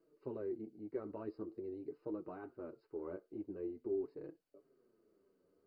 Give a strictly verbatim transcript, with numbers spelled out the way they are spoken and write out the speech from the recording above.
follow, you, you go and buy something and you get followed by adverts for it, even though you bought it.